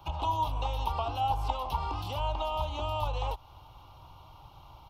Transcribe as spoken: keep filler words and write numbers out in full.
Tú en el palacio ya no llores.